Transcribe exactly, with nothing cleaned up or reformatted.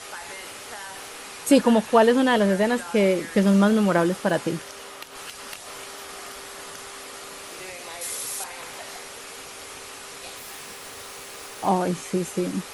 Sí, como cuál es una de las escenas que, que son más memorables para ti. Ay, sí, sí.